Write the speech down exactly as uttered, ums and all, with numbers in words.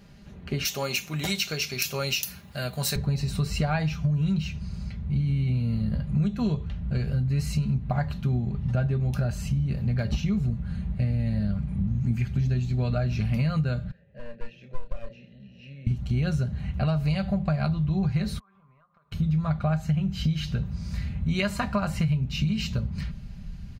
questões políticas, questões, uh, consequências sociais ruins, e muito uh, desse impacto da democracia negativo, é, em virtude da desigualdade de renda, é, da desigualdade de riqueza, ela vem acompanhado do ressurgimento aqui de uma classe rentista. E essa classe rentista